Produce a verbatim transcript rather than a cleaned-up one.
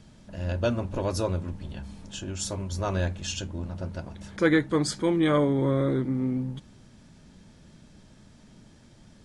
będą prowadzone w Lubinie? Czy już są znane jakieś szczegóły na ten temat? Tak jak Pan wspomniał,